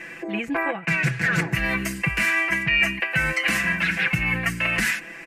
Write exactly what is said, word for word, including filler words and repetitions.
Lesen vor.